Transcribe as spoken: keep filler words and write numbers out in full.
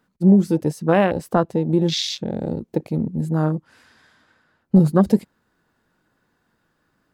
змусити себе стати більш таким, не знаю, ну, знов-таки